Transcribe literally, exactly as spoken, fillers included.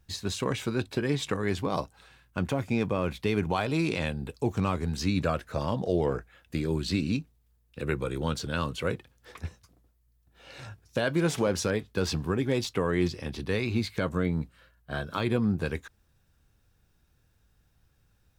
It's the source for the today's story as well. I'm talking about David Wiley and Okanagan Z dot com, or the O Z. Everybody wants an ounce, right? Fabulous website, does some really great stories, and today he's covering an item that occurred